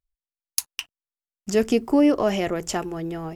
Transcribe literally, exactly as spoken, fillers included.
Jo Kikuyu ohero chamo nyoyo.